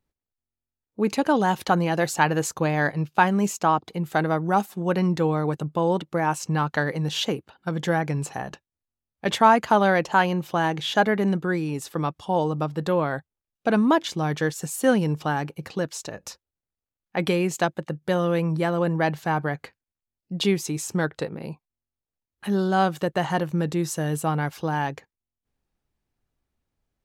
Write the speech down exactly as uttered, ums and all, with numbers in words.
We took a left on the other side of the square and finally stopped in front of a rough wooden door with a bold brass knocker in the shape of a dragon's head. A tricolor Italian flag shuddered in the breeze from a pole above the door, but a much larger Sicilian flag eclipsed it. I gazed up at the billowing yellow and red fabric. Juicy smirked at me. I love that the head of Medusa is on our flag.